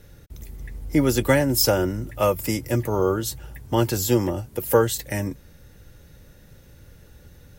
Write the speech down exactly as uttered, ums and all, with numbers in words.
He was a grandson of the emperors Montezuma the First and